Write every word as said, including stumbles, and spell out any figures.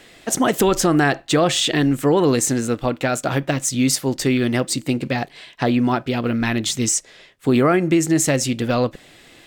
That's my thoughts on that, Josh. And for all the listeners of the podcast, I hope that's useful to you and helps you think about how you might be able to manage this for your own business as you develop.